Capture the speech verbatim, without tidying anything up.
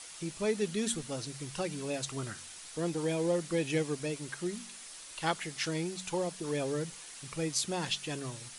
He played the deuce with us in Kentucky last winter, burned the railroad bridge over Bacon Creek, captured trains, tore up the railroad, and played smash generally.